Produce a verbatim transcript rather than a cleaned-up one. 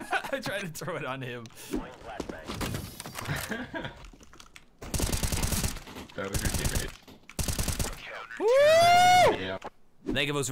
I tried to throw it on him. That was your teammate. Woo! Yeah. Thank you, folks.